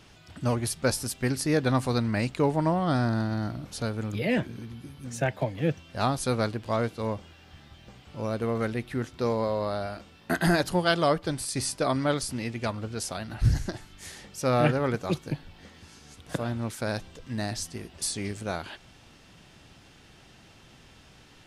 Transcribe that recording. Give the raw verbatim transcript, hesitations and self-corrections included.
Norges beste spillside. Den har fått en makeover nå. Uh, så jeg vil... Yeah, det ser konge ut. Ja, ser veldig bra ut, og, og det var veldig kult, og uh, jeg tror jeg la ut den siste anmeldelsen i det gamle designet. Så det var litt artig. Final Fat Nasty syv der.